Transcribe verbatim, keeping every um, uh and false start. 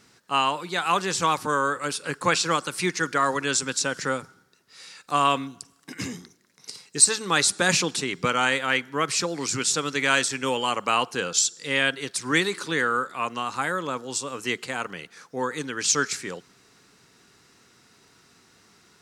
Uh, yeah, I'll just offer a, a question about the future of Darwinism, et cetera. Um, this isn't my specialty, but I, I rub shoulders with some of the guys who know a lot about this. And it's really clear on the higher levels of the academy or in the research field